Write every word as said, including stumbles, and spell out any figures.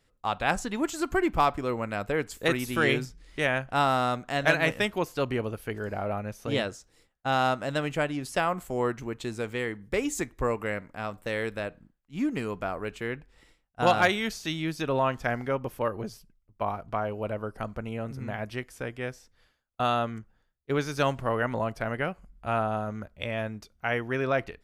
Audacity, which is a pretty popular one out there. It's free it's to free. use. Yeah. Um, and, then and I we, think we'll still be able to figure it out, honestly. Yes. Um, and then we try to use SoundForge, which is a very basic program out there that you knew about, Richard. Well, uh, I used to use it a long time ago before it was bought by whatever company owns mm-hmm. Magix, I guess. Um, it was its own program a long time ago. Um, and I really liked it.